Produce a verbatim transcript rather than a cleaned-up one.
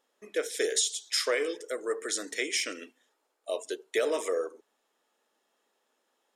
The fist trailed a representation of the Delaware.